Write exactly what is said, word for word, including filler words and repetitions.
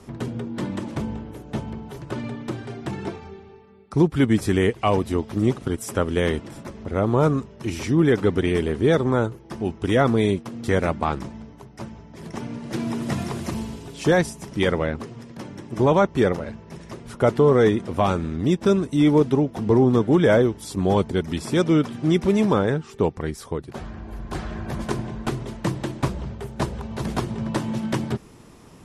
Клуб любителей аудиокниг представляет роман Жюля Габриэля Верна «Упрямый Керобан». Часть первая. Глава первая, в которой Ван Миттен и его друг Бруно гуляют, смотрят, беседуют, не понимая, что происходит.